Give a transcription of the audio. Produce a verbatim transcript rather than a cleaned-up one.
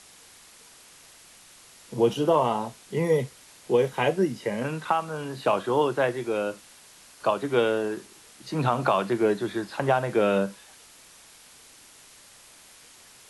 我知道啊，因为我孩子以前他们小时候在这个搞这个，经常搞这个，就是参加那个